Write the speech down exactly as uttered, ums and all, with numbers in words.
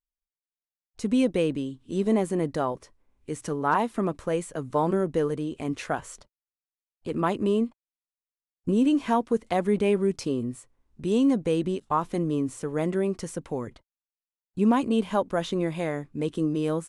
To be a baby, even as an adult, is to lie from a place of vulnerability and trust. It might mean needing help with everyday routines. Being a baby often means surrendering to support. You might need help brushing your hair, making meals,